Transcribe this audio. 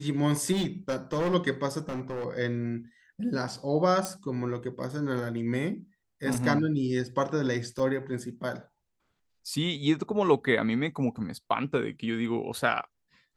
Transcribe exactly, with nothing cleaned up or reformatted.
Simón, sí, ta- todo lo que pasa tanto en, en las ovas como lo que pasa en el anime es Ujú. canon y es parte de la historia principal. Sí, y es como lo que a mí me como que me espanta de que yo digo, o sea.